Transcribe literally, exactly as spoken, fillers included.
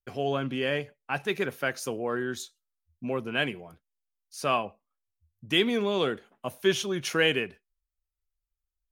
the whole N B A, I think it affects the Warriors more than anyone. So Damian Lillard officially traded